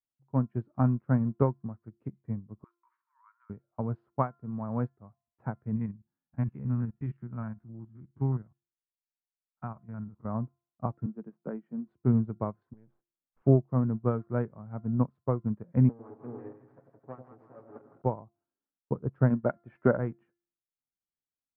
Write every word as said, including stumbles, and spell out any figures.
Conscious untrained dog must have kicked in because before I knew it, I was swiping my oyster, tapping in, and getting on the district line towards Victoria. Out the underground, up into the station, spoons above Smiths. Four Kronenbergs later, having not spoken to anyone at the bar, got the train back to Strat H.